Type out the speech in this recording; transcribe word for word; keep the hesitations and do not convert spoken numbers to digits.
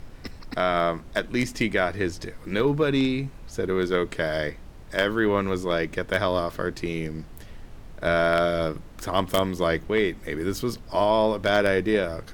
um, at least he got his due. Nobody said it was okay. Everyone was like, get the hell off our team. Uh, Tom Thumb's like, wait, maybe this was all a bad idea.